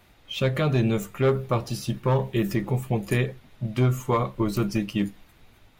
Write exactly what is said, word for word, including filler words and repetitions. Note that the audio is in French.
Chacun des neuf clubs participants était confronté deux fois aux autres équipes.